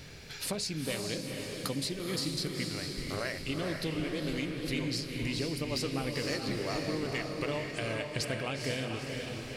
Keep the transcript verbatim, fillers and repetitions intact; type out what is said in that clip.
Facin veure com si no haguessin sentit res. Res. I no ho tornarem a dir fins dijous de la setmana que ve, ho prometem. Però eh, està clar que